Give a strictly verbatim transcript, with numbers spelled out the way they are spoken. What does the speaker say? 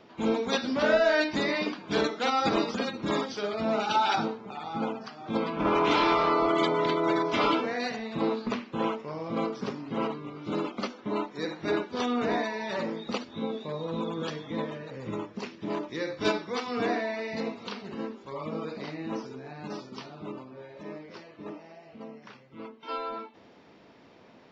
with making the Constitution. If it rains for the gay, if it rains for the international.